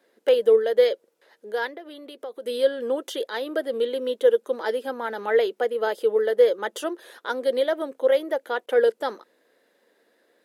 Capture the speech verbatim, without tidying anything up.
பெய்துள்ளது. காண்டவீண்டி பகுதியில் நூற்றி ஐம்பது மில்லி மீட்டருக்கும் அதிகமான மழை பதிவாகியுள்ளது மற்றும் அங்கு நிலவும் குறைந்த காற்றழுத்தம்